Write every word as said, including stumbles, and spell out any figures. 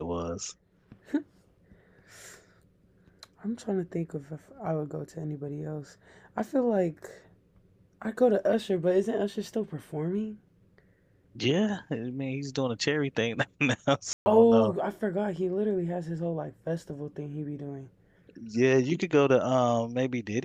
it was. I'm trying to think of if I would go to anybody else. I feel like I'd go to Usher, but isn't Usher still performing? Yeah, I mean, he's doing a cherry thing now. So oh, I, I forgot. He literally has his whole like festival thing he be doing. Yeah, you could go to um maybe Diddy.